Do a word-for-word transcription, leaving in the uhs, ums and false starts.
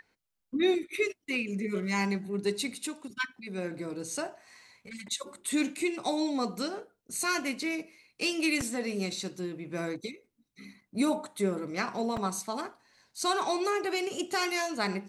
Mümkün değil diyorum yani burada. Çünkü çok uzak bir bölge orası. Eee, çok Türk'ün olmadığı, sadece İngilizlerin yaşadığı bir bölge. Yok diyorum ya, olamaz falan. Sonra onlar da beni İtalyan zannetti.